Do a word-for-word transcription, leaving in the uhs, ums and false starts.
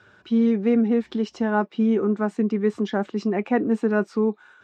Wem hilft Lichttherapie und was sind die wissenschaftlichen Erkenntnisse dazu?